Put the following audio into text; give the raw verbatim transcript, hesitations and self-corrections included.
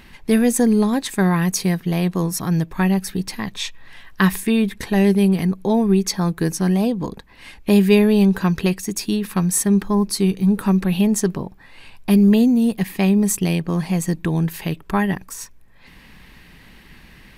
There is a large variety of labels on the products we touch. Our food, clothing, and all retail goods are labeled. They vary in complexity from simple to incomprehensible, and many a famous label has adorned fake products.